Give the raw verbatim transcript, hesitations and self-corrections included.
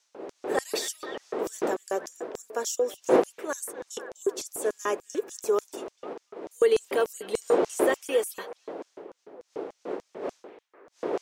Хорошо, в этом году он пошел в первый класс и учится на одни пятерки. Коленька выглянул из-за кресла.